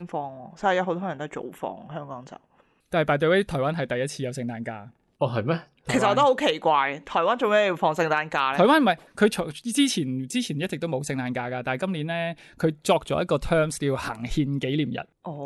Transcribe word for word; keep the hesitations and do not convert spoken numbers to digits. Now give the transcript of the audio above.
放，三十一號通常都係早放，香港就。但係 by the way，台灣係第一次有聖誕假。哦，係咩？其實我都好奇怪，台灣做咩要放聖誕假咧？台灣唔係佢之前之前一直都冇聖誕假噶，但係今年咧佢作咗一個 terms 叫行憲紀念日。哦。